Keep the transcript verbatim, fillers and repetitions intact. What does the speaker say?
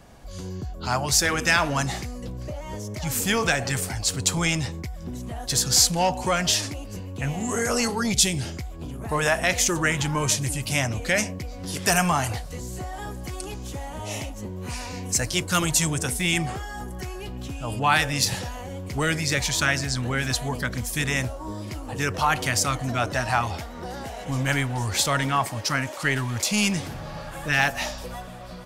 I will say with that one, you feel that difference between just a small crunch and really reaching for that extra range of motion if you can, okay? Keep that in mind. As I keep coming to you with a theme of why these, where these exercises and where this workout can fit in, I did a podcast talking about that, how when maybe we're starting off, we're trying to create a routine that